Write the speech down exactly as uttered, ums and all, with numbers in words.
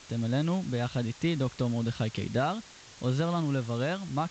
אתם אלינו ביחד איתי דוקטור מרדכי קידר, עוזר לנו לברר מה